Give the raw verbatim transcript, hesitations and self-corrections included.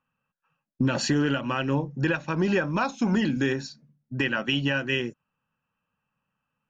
Nació de la mano de las familias más humildes de la villa de